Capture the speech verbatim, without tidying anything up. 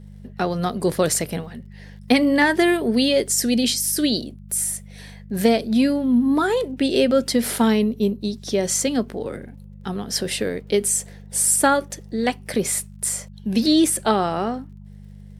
I will not go for a second one. Another weird Swedish sweets that you might be able to find in IKEA Singapore. I'm not so sure. It's salt lakrits. These are